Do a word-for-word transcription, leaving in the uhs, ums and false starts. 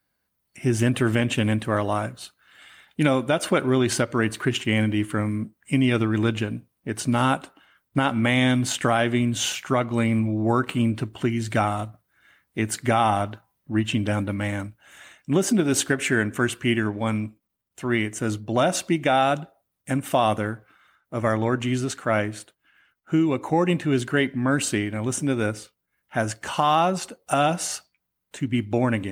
his intervention into our lives. You know, that's what really separates Christianity from any other religion. It's not, not man striving, struggling, working to please God. It's God reaching down to man. And listen to this scripture in First Peter one three. It says, "Blessed be God and Father of our Lord Jesus Christ, who according to his great mercy," now listen to this, "has caused us to be born again."